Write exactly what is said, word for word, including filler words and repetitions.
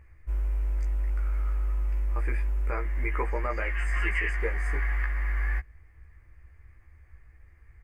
Hafiften mikrofondan belki size ses gelsin.